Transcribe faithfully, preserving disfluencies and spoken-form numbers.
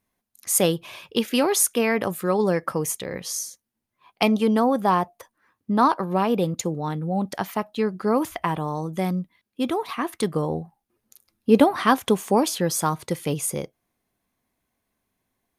Say, if you're scared of roller coasters and you know that not riding to one won't affect your growth at all, then you don't have to go. You don't have to force yourself to face it.